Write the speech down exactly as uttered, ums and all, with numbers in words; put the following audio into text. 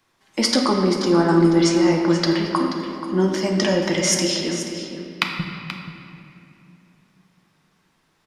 Esto convirtió a la Universidad de Puerto Rico en un centro de prestigio.